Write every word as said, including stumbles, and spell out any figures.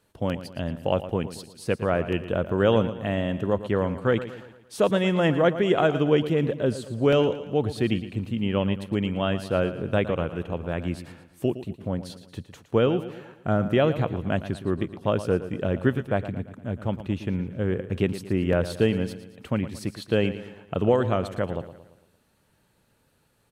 points and five points separated uh, Barellan and the Rock Huron Creek. Southern Inland Rugby over the weekend as well. Wagga City continued on its winning ways, so they got over the top of Aggies, forty points to twelve. Um, the other couple of matches were a bit closer. The, uh, Griffith back in the uh, competition uh, against the uh, Steamers, twenty to sixteen. Uh, the Waratahs travelled up